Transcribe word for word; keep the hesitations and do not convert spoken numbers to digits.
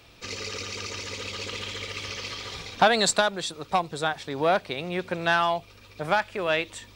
Having established that the pump is actually working, you can now evacuate